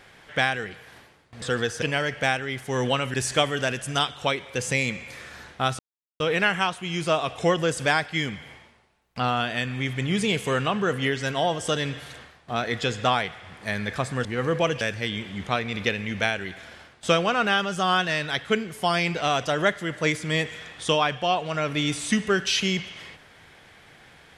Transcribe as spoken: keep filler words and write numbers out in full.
battery service, generic battery for one of you discovered that it's not quite the same. Uh, so, so in our house, we use a, a cordless vacuum, uh, and we've been using it for a number of years, and all of a sudden, uh, it just died. And the customer, if you ever bought it, said, hey, you, you probably need to get a new battery. So I went on Amazon, and I couldn't find a direct replacement, so I bought one of these super cheap